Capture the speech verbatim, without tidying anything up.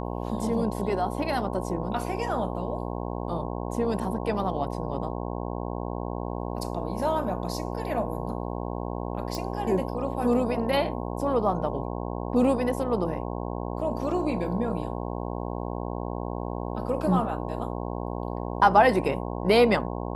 질문 두 개다. 세 개 남았다 질문. 아, 세 개 남았다고? 어. 질문 다섯 개만 하고 맞추는 거다. 아, 잠깐만. 이 사람이 아까 싱글이라고 했나? 아, 싱글인데 그, 그룹 활동. 그룹인데 솔로도 한다고. 그룹인데 솔로도 해. 그럼 그룹이 몇 명이야? 아, 그렇게 음. 말하면 안 되나? 아, 말해줄게. 네 명.